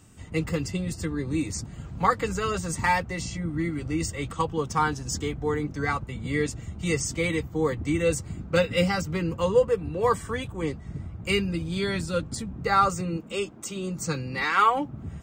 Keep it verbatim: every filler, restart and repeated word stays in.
and continues to release. Mark Gonzalez has had this shoe re-released a couple of times in skateboarding throughout the years. He has skated for Adidas, but it has been a little bit more frequent in the years of two thousand eighteen to now.